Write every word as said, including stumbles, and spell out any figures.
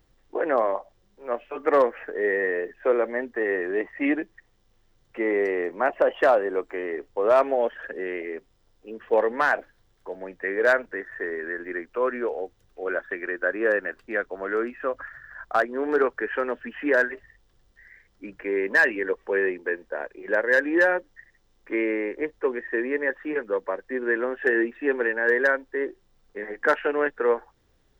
Bueno, nosotros eh, solamente decir que más allá de lo que podamos eh, informar como integrantes eh, del directorio o, o la Secretaría de Energía como lo hizo, hay números que son oficiales y que nadie los puede inventar. Y la realidad que esto que se viene haciendo a partir del once de diciembre en adelante, en el caso nuestro